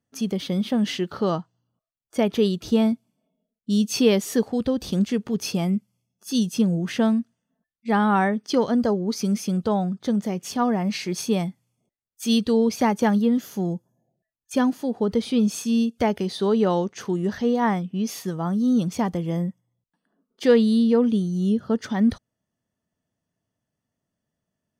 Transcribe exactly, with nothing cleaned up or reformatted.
祭的神圣时刻，在这一天，一切似乎都停滞不前，寂静无声。然而救恩的无形行动正在悄然实现。基督下降阴府，将复活的讯息带给所有处于黑暗与死亡阴影下的人。这一有礼仪和传统